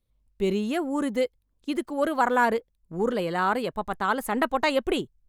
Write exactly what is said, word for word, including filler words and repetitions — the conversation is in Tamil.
பெரிய ஊர் இது, இதுக்கு ஒரு வரலாறு. ஊர்ல எல்லாரும் எப்ப பாத்தாலும் சண்டை போட்டா எப்படி?